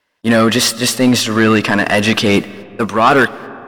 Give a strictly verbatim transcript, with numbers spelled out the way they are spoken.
You know, just, just things to really kind of educate the broader